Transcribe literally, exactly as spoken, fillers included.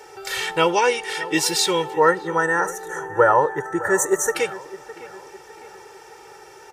Now, why is this so important, you might ask? Well, it's because it's like a